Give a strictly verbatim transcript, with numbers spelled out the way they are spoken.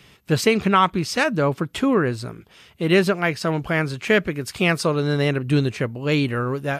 The same cannot be said, though, for tourism. It isn't like someone plans a trip, it gets canceled, and then they end up doing the trip later. That